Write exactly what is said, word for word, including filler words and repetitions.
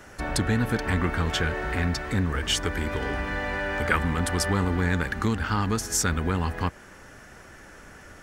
To benefit agriculture and enrich the people. The government was well aware that good harvests and a well-off population